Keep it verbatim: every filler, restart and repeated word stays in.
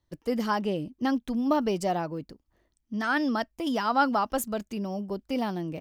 ಬರ್ತಿದ್ಹಾಗೆ ನಂಗ್ ತುಂಬಾ ಬೇಜಾರಾಗೋಯ್ತು. ನಾನ್ ಮತ್ತೆ ಯಾವಾಗ್ ವಾಪಸ್ ಬರ್ತೀನೋ ಗೊತ್ತಿಲ್ಲ ನಂಗೆ.